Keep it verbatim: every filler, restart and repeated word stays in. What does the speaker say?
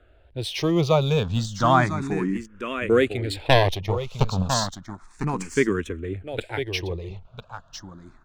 As true as I live, he's dying for you. He's dying breaking his heart at your fickleness. Not figuratively, but actually. But actually.